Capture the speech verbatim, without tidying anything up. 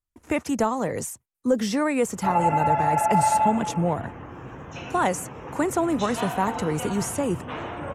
fifty dollars. Luxurious Italian leather bags, and so much more. Plus, Quince only works with factories that use safe,